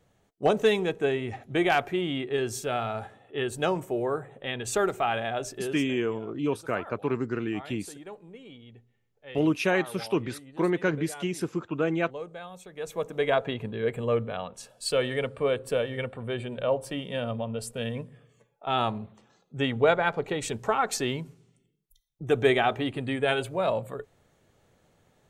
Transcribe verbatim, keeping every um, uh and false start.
One thing that the Big I P is uh, is known for and is certified as is и Yoskay, которые выиграли кейсы. Получается, что без, кроме как без кейсов их туда не от... Load balancer, guess what the Big I P can do? It can load balance. So you're going to put, uh, you're going to provision L T M on this thing. Um, the web application proxy, the Big I P can do that as well. For